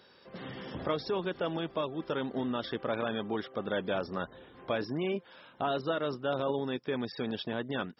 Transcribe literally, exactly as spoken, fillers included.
Пра ўсё гэта мы пагутарым у нашай праграме больш падрабязна пазней, а зараз да галоўнай тэмы сённяшняга дня.